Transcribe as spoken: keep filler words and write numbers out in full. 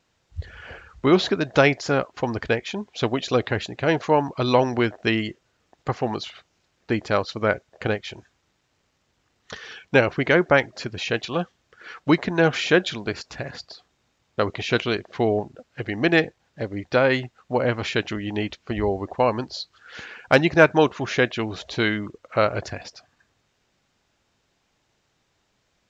We also get the data from the connection, so which location it came from, along with the performance details for that connection. Now, if we go back to the scheduler, we can now schedule this test. Now we can schedule it for every minute, every day, whatever schedule you need for your requirements. And you can add multiple schedules to uh, a test.